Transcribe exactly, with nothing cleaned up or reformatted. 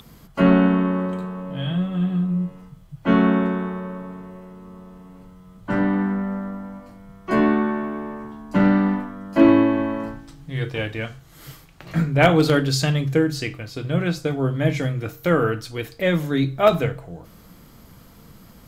And you get the idea. That was our descending third sequence. So notice that we're measuring the thirds with every other chord.